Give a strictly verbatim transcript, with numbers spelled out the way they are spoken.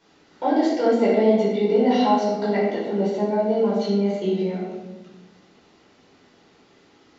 On the stones that went into building the house were collected from the surrounding mountainous area.